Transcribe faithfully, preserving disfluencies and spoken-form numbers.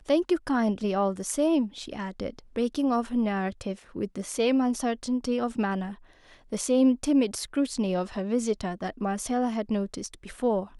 Thank you kindly all the same, she added, breaking off her narrative with the same uncertainty of manner, the same timid scrutiny of her visitor that Marcella had noticed before.